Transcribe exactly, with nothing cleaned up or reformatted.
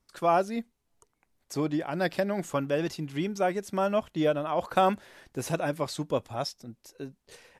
quasi. So die Anerkennung von Velveteen Dream, sag ich jetzt mal noch, die ja dann auch kam, das hat einfach super passt. Und äh,